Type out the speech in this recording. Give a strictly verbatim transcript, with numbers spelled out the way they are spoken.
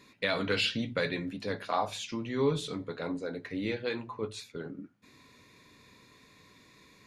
Er unterschrieb bei den Vitagraph Studios und begann seine Karriere in Kurzfilmen.